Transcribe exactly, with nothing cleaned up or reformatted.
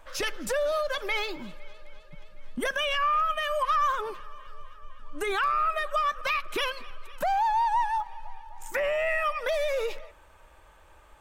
you do to me. You're the only one, the only one that can feel, feel me.